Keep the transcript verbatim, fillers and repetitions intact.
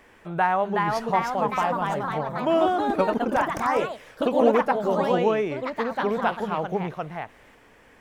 ได้ว่ามึงชอบปล่อยไฟมาใส่หัวมึงเดี๋ยวกูจัดให้คือกูรู้จักเขาเว้ยกูรู้จักเขากูมีคอนแทค